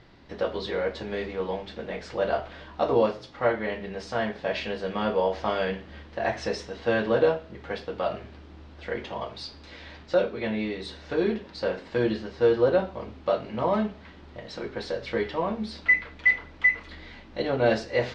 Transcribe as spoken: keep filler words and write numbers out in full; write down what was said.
the double zero to move you along to the next letter. Otherwise it's programmed in the same fashion as a mobile phone. To access the third letter, you press the button three times. So we're going to use food, so food is the third letter on button nine, and so we press that three times, and you'll notice F